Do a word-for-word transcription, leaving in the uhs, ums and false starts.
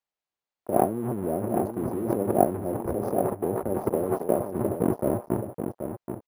Vor allem haben Jahre ist die Seelsorgeeinheit Tessa Boca-Saal stattfinden.